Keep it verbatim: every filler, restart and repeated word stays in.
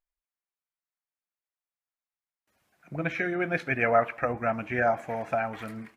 I'm going to show you in this video how to program a G R four thousand